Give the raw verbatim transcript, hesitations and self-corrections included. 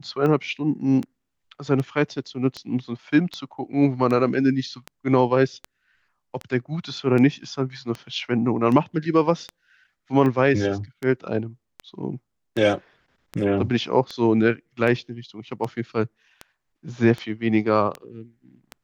zweieinhalb Stunden seine Freizeit zu nutzen, um so einen Film zu gucken, wo man dann am Ende nicht so genau weiß, ob der gut ist oder nicht, ist dann wie so eine Verschwendung. Und dann macht man lieber was, wo man weiß, Ja, es gefällt einem. So, ja, da ja. bin ich auch so in der gleichen Richtung. Ich habe auf jeden Fall sehr viel weniger ähm,